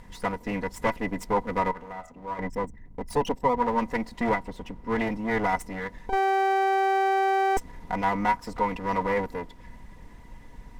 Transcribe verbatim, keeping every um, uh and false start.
which is on a theme that's definitely been spoken about over the last little while. He says, it's such a Formula One thing to do after such a brilliant year last year, and now Max is going to run away with it.